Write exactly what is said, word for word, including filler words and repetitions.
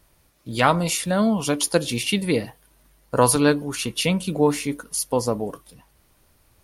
Ja myślę, że czterdzieści dwie — rozległ się cienki głosik z poza burty.